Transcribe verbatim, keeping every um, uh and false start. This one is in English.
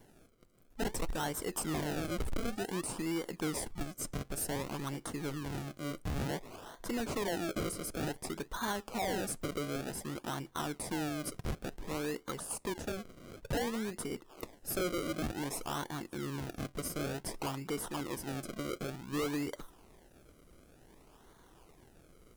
What's up guys, it's me. Before we get into this week's episode, I wanted to remind you all to make sure that you are subscribed to the podcast, whether you're listening on iTunes, Apple, or Stitcher, or you did, so that you don't miss out on any more episodes. Um, this one is going to be a really